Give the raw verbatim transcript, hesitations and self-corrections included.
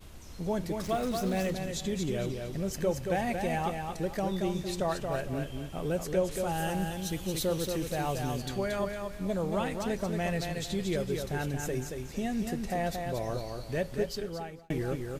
We're going to close the Management Studio, and let's go back out, click on the Start button. Uh, let's go find S Q L Server two thousand twelve. I'm going to right-click on Management Studio this time and say Pin to Taskbar. That puts it right here.